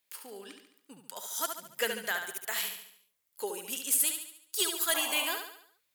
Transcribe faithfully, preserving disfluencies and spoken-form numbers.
پھول بہت گندا دکھتا ہے، کوئی بھی اسے کیوں خریدے گا؟